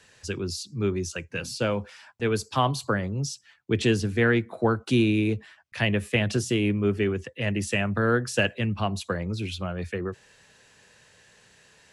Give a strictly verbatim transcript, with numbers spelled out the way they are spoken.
It was movies like this. So there was Palm Springs, which is a very quirky kind of fantasy movie with Andy Samberg set in Palm Springs, which is one of my favorite